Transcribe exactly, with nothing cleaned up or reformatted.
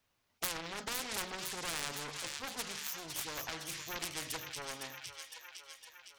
È un modello molto raro e poco diffuso al di fuori del Giappone.